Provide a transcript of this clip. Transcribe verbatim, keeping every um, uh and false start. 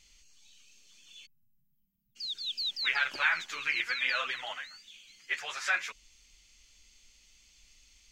We had plans to leave in the early morning. It was essential.